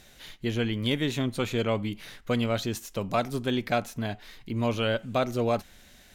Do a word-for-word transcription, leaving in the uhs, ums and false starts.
jeżeli nie wie się, co się robi, ponieważ jest to bardzo delikatne i może bardzo łatwo